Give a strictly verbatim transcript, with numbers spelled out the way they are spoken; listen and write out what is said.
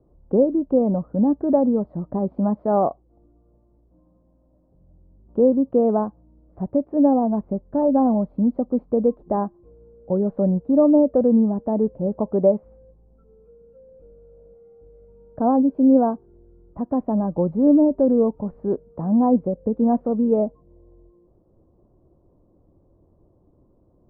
芸美渓の船下りを紹介しましょう。芸美渓は砂鉄川が石灰岩を浸食してできたおよそにキロメートルにわたる渓谷です。川岸には高さがごじゅうメートルを超す断崖絶壁がそびえ、